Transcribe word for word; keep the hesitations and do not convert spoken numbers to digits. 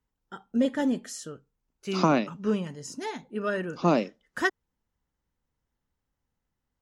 あメカニクスっていう分野ですね。はい、いわゆる。はい。